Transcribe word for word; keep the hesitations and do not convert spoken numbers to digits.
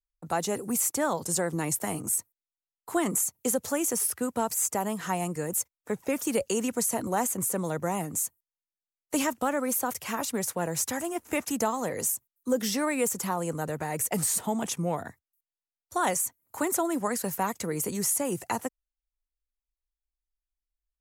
budget, we still deserve nice things. Quince is a place to scoop up stunning high-end goods for fifty to eighty percent less than similar brands. They have buttery soft cashmere sweaters starting at fifty dollars, luxurious Italian leather bags, and so much more. Plus, Quince only works with factories that use safe, ethical